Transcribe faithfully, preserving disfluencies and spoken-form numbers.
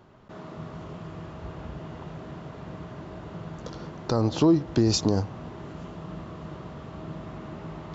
танцуй песня